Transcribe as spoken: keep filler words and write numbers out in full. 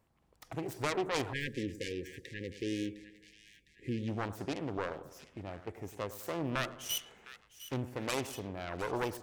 I think it's very, very hard these days to kind of be who you want to be in the world, you know, because there's so much information now. We're always